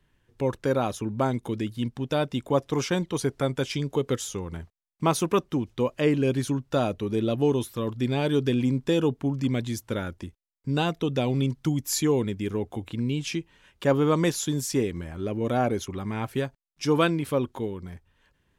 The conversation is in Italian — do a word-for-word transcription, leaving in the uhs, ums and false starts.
porterà sul banco degli imputati quattrocentosettantacinque persone, ma soprattutto è il risultato del lavoro straordinario dell'intero pool di magistrati, nato da un'intuizione di Rocco Chinnici che aveva messo insieme a lavorare sulla mafia Giovanni Falcone,